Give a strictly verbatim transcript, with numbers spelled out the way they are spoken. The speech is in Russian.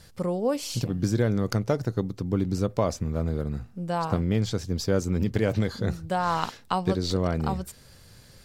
проще. Типа без реального контакта как будто более безопасно, да, наверное? Да. Что там меньше с этим связано неприятных да. а переживаний. Вот, а вот